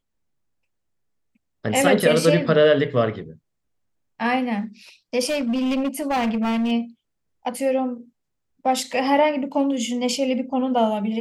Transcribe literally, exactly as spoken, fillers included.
Hani Evet sanki ya arada bir şey paralellik var gibi. aynen. Ya şey bir limiti var gibi hani atıyorum başka herhangi bir konu düşün. Neşeli bir konu da olabilir.